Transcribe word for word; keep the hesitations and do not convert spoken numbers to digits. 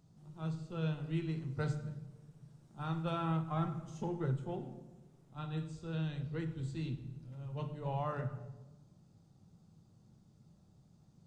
has uh, really impressed me. And uh, I'm so grateful, and it's uh, great to see uh, what you are